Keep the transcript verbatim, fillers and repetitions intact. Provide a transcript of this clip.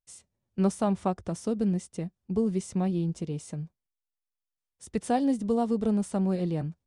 но сам факт особенности был весьма ей интересен. Специальность была выбрана самой Элен,